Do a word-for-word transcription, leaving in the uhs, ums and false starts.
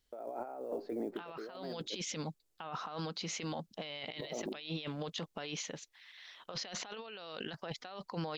Ha bajado significativamente. Ha bajado muchísimo, ha bajado muchísimo eh, en ese país y en muchos países. O sea, salvo lo, los estados como